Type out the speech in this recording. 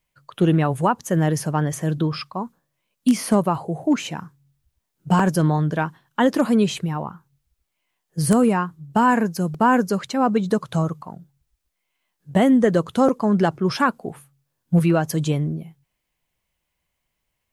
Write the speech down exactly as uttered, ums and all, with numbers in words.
który miał w łapce narysowane serduszko, i sowa Chuchusia, bardzo mądra, ale trochę nieśmiała. Zoja bardzo, bardzo chciała być doktorką. Będę doktorką dla pluszaków, mówiła codziennie.